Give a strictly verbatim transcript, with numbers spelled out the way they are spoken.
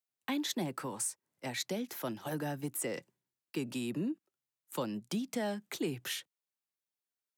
Ein Schnellkurs, erstellt von Holger Witzel. Gegeben von Dieter Klebsch.